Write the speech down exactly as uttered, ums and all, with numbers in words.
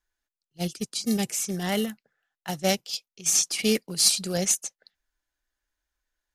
L'altitude maximale avec est située au sud-ouest.